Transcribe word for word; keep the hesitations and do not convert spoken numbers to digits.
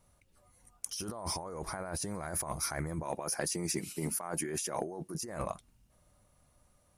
直到好友派大星来访，海绵宝宝才清醒，并发觉小窝不见了。